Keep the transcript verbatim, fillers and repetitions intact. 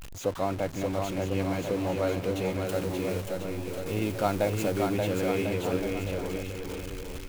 सो contact number चाहिए, मैं तो मोबाइल तो चेंज कर दूँगा, यही कॉन्टैक्ट सभी में चल गई है।